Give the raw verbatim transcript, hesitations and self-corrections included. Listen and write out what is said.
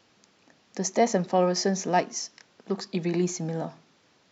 the stairs and fluorescent lights looks eerily similar